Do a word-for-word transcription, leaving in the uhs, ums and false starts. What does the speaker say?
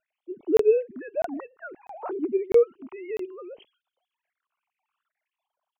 Neden neden hangi bir görsün diye yayınlanır?